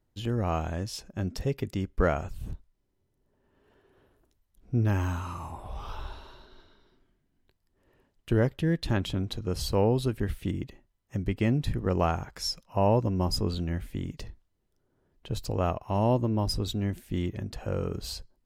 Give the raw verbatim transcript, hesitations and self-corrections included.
Close your eyes and take a deep breath. Now, direct your attention to the soles of your feet and begin to relax all the muscles in your feet. Just allow all the muscles in your feet and toes